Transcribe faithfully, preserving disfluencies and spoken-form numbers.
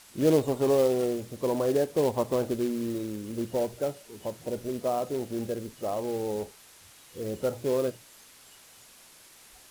Io non so se, lo, se te l'ho mai detto, ho fatto anche dei, dei podcast, ho fatto tre puntate in cui intervistavo eh, persone.